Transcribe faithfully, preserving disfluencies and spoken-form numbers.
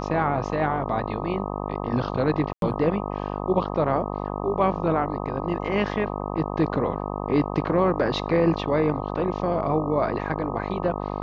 ساعة ساعة بعد يومين الاختيارات دي بتبقى قدامي وبختارها وبفضل اعمل كده من الاخر. التكرار التكرار باشكال شوية مختلفة هو الحاجة الوحيدة